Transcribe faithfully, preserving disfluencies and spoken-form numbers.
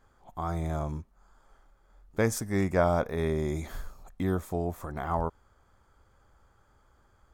I am basically got a earful for an hour.